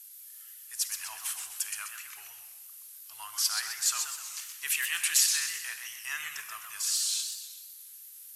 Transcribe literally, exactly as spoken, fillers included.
it's been helpful to have people alongside. And so if you're interested, at the end of this